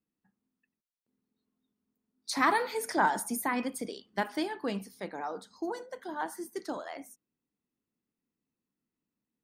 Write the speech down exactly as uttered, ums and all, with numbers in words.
Chad and his class decided today that they are going to figure out who in the class is the tallest.